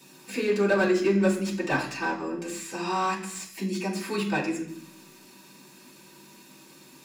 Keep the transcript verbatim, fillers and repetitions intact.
fehlt oder weil ich irgendwas nicht bedacht habe. Und das, oh, das finde ich ganz furchtbar, diesen